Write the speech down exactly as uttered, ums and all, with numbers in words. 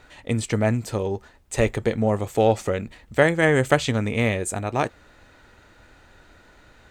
instrumental take a bit more of a forefront. Very, very refreshing on the ears, and I'd like